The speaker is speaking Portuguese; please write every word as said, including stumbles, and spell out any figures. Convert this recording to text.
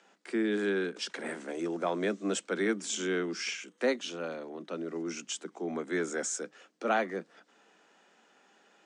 que escrevem ilegalmente nas paredes os tags. O António Araújo destacou uma vez essa praga